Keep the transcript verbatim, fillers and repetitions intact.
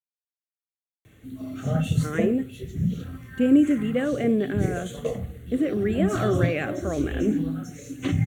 Hein, Danny DeVito, and uh, is it Rhea or Rhea Perlman?